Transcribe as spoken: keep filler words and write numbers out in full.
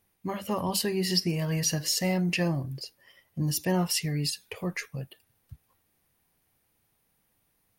Martha also uses the alias of Sam Jones in the spin-off series Torchwood.